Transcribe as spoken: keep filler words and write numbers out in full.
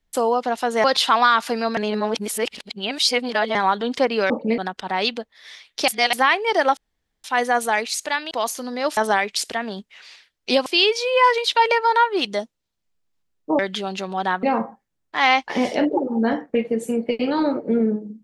pessoa pra fazer. Vou te falar, foi meu menino lá do interior, na Paraíba, que é designer, ela faz as artes pra mim, posto no meu as artes pra mim. E eu feed e a gente vai levando a vida Pô, de onde eu morava. legal. É, É, é bom, né? Porque assim, tem um, um,